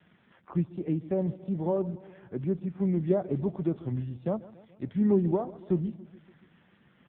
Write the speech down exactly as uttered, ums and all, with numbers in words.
Christy Haysen, Steve Rhodes, Beautiful Nubia et beaucoup d'autres musiciens. Et puis Moiwa, soliste,